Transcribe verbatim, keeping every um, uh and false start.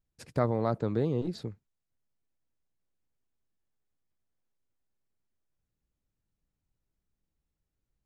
Os que estavam lá também, é isso?